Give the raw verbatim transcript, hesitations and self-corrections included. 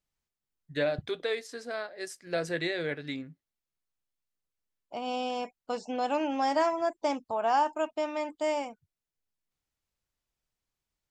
Ya, ¿tú te viste esa, es la serie de Berlín? Eh, pues no era, no era una temporada propiamente.